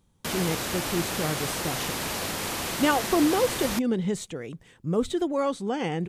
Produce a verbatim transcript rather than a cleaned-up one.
and expertise to our discussion. Now, for most of human history, most of the world's land